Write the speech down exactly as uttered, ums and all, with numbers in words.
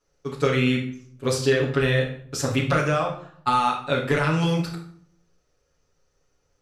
ktorý proste úplne sa vypredal a Granlund